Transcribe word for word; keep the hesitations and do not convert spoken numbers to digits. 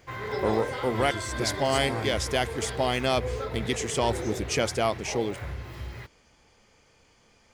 Erect the spine, yeah, stack your spine up and get yourself with the chest out and the shoulders